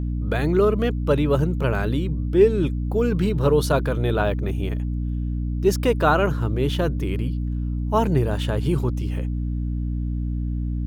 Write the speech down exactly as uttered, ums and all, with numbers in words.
बैंगलोर में परिवहन प्रणाली बिलकुल भी भरोसा करने लायक नहीं है, जिसके कारण हमेशा देरी और निराशा ही होती है।